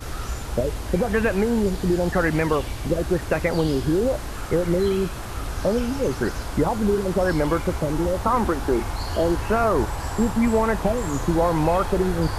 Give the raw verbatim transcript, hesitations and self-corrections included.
Right? But that doesn't mean you have to be an Uncharted member right this second when you hear it. It means only true. You have to be an Uncharted member to come to our conferences. And so, if you want to come to our marketing and